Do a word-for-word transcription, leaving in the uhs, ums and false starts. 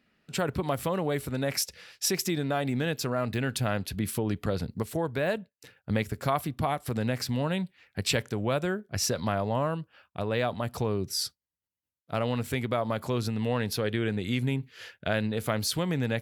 try to put my phone away for the next sixty to ninety minutes around dinner time to be fully present. Before bed, I make the coffee pot for the next morning. I check the weather. I set my alarm. I lay out my clothes. I don't want to think about my clothes in the morning, so I do it in the evening. And if I'm swimming the next